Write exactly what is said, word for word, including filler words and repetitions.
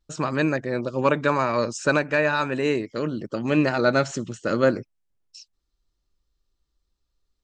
اسمع منك انت اخبار الجامعه السنه الجايه هعمل ايه؟ قول لي، طمني على نفسي ومستقبلي.